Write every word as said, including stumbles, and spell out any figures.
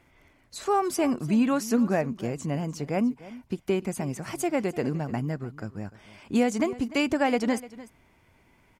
수험생 위로송과 함께 지난 한 주간 빅데이터 상에서 화제가 됐던 음악 만나볼 거고요. 이어지는 빅데이터가 알려주는